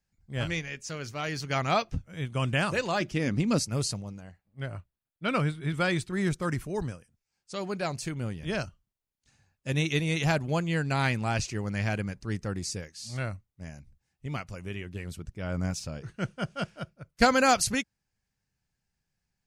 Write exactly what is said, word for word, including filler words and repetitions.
Yeah. I mean, it, so his values have gone up? It's gone down. They like him. He must know someone there. Yeah. No, no, his his value is three years, thirty-four million dollars. So it went down two million dollars. Yeah. And he and he had one year nine last year when they had him at three thirty-six. Yeah. Man, he might play video games with the guy on that site. Coming up, speak.